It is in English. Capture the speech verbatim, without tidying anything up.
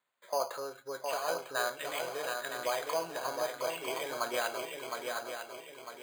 Authors were Charles Lamb and Wycombe Muhammad Bashir in Malayalam.